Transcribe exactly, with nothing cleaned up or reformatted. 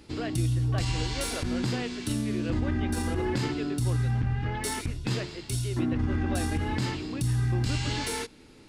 В радиусе ста километров рождается четыре работника правоохранительных органов. Чтобы избежать эпидемии так называемой синей чумы, был выпущен